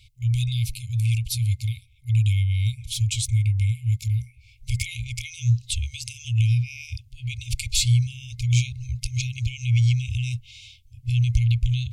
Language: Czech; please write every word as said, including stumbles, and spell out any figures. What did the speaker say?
objednávky od výrobce Vekra a dodává v současné době Vekra. Vekra, Vekra nám, co mi zdáme, dodává objednávky přímo, takže tam žádný problém nevidíme, ale velmi pravděpodobně